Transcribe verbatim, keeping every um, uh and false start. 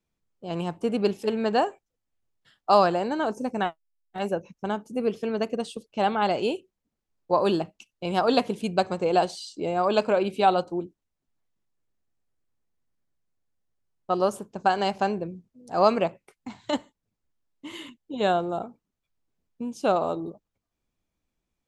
يعني هبتدي بالفيلم ده. اه، لان انا قلت لك انا عايزه اضحك، فانا هبتدي بالفيلم ده كده اشوف الكلام على ايه، واقول لك. يعني هقول لك الفيدباك، ما تقلقش، يعني هقول لك رايي فيه على طول. خلاص اتفقنا يا فندم. اوامرك. يلا. ان شاء الله.